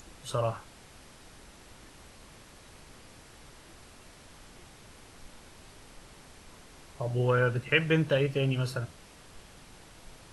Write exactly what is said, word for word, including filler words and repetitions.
بصراحة. طب وبتحب انت ايه تاني مثلا؟